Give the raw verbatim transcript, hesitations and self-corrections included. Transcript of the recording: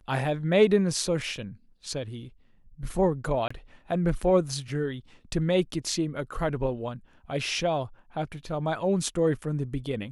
"I have made an assertion," said he, "before God, and before this jury, to make it seem a credible one. I shall have to tell my own story from the beginning.